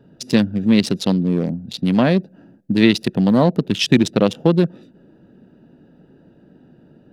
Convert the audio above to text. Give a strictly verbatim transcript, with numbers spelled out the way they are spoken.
В месяц он ее снимает, двести коммуналка, то есть четыреста расходы.